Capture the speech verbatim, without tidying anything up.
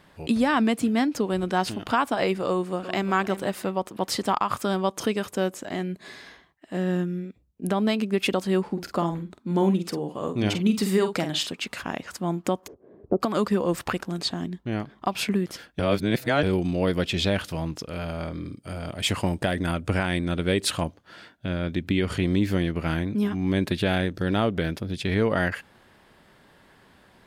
Ja, met die mentor inderdaad. Ja. Praat daar even over en maak dat even, wat, wat zit daarachter en wat triggert het. En um, dan denk ik dat je dat heel goed kan monitoren ook. Ja. Dat je niet te veel kennis tot je krijgt, want dat, dat kan ook heel overprikkelend zijn. Ja. Absoluut. Ja, dat vind ik heel mooi wat je zegt, want um, uh, als je gewoon kijkt naar het brein, naar de wetenschap, uh, de biochemie van je brein. Ja. Op het moment dat jij burn-out bent, dan zit je heel erg